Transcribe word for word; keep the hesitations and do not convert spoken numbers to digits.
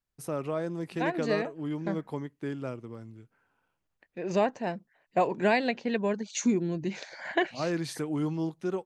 Mesela Ryan ve Kelly kadar Bence uyumlu heh, ve komik değillerdi bence. zaten ya o Ryan'la Kelly bu arada hiç uyumlu değil. Hayır işte uyumlulukları